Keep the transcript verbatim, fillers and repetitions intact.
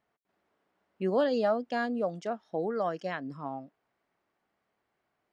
如果你有一間用咗好耐嘅銀行